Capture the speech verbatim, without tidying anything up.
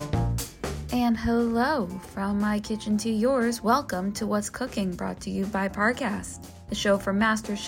And hello, from my kitchen to yours. Welcome to What's Cooking, brought to you by Parcast, the show for master